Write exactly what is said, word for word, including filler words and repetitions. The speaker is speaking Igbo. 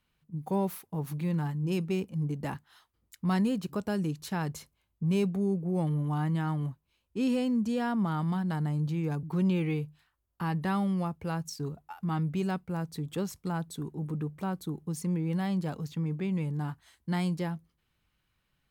Gulf of Guinea n'ebe ndịda ma na-ejikọta Lake Chad na ebe ugwu ọwụwa anyanwụ. Ihe ndị a ma ama na Naịjirịa gụnyere Adamma Plateau, Mambila Plateau, Jos Plateau, Obudu Plateau, Osimiri Niger, Osimiri Benue na Niger